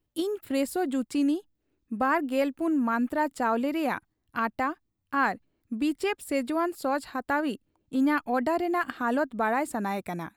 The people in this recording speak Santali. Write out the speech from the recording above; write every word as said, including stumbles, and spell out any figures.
ᱤᱧ ᱯᱷᱨᱮᱥᱷᱳ ᱡᱩᱪᱤᱱᱤ, ᱵᱟᱨ ᱜᱮᱞ ᱯᱩᱱ ᱢᱟᱱᱛᱨᱟ ᱪᱟᱣᱞᱮ ᱨᱮᱭᱟᱜ ᱟᱴᱷᱟ ᱟᱨ ᱵᱤᱪᱮᱯᱷ ᱥᱮᱡᱣᱟᱱ ᱥᱚᱥ ᱦᱟᱛᱟᱣᱤᱡᱽ ᱤᱧᱟᱜ ᱚᱰᱟᱨ ᱨᱮᱱᱟᱜ ᱦᱟᱞᱚᱛ ᱵᱟᱰᱟᱭ ᱥᱟᱱᱟᱭᱮ ᱠᱟᱱᱟ ᱾